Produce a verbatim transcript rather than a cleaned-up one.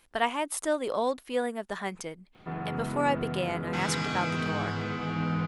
but I had still the old feeling of the hunted, and before I began, I asked about the door.